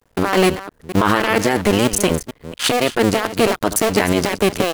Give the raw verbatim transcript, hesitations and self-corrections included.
والد مہاراجہ دلیپ سنگھ شیر پنجاب کے لقب سے جانے جاتے تھے۔